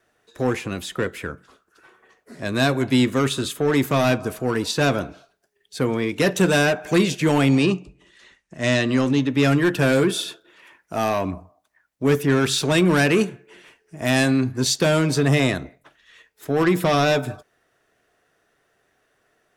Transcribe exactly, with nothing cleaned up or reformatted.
portion of Scripture. And that would be verses forty-five to forty-seven. So when we get to that, please join me, and you'll need to be on your toes um, with your sling ready and the stones in hand. forty-five